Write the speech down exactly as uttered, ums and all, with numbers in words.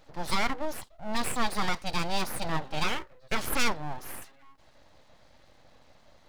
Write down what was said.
Posar-vos no sols a la tirania sinó alterar, alçar-vos.